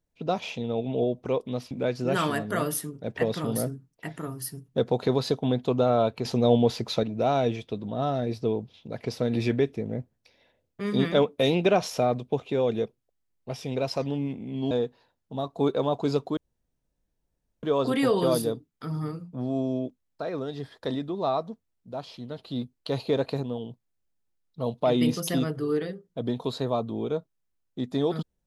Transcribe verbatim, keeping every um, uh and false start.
Da China, algum- ou pro- nas cidades da Não, é China, né? próximo, É é próximo, né? próximo, é próximo. É porque você comentou da questão da homossexualidade e tudo mais, do, da questão L G B T, né? E Uhum, É, é engraçado porque, olha, assim, engraçado não, não é uma, co- é uma coisa curiosa, porque, olha, curioso. Uhum, o Tailândia fica ali do lado da China, que quer queira, quer não, é um é bem país que conservadora. é bem conservadora, e tem outros